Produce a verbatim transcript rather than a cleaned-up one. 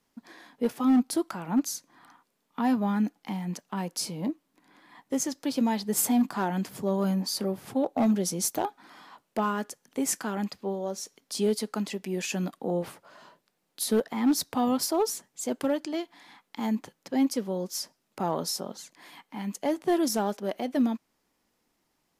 We found two currents, I one and I two. This is pretty much the same current flowing through four ohm resistor, but this current was due to contribution of two amps power source separately and twenty volts power source. And as the result, we add them up.